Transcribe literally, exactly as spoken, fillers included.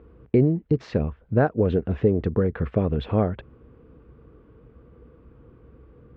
In itself, that wasn't a thing to break her father's heart.